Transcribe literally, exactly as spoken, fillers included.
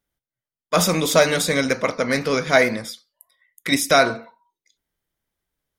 Pasan dos años en el departamento de Haines, Cristal.